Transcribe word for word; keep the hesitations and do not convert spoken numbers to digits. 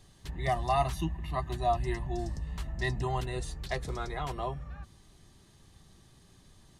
You got a lot of super truckers out here who been doing this X amount of, I don't know,